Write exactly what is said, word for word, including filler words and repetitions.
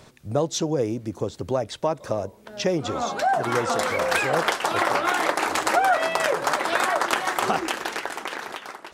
melts away because the black spot card changes to the ace of cards, right? Okay.